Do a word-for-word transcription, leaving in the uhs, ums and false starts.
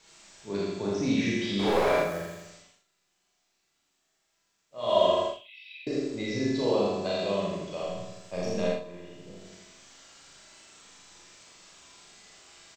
我我自己去 P 过来。哦，你是做男装女装还是男女的？